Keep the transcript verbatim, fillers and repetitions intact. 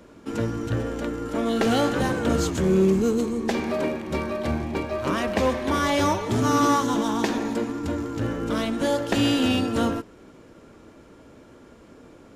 From a love that was true, I broke my own heart. I'm the king of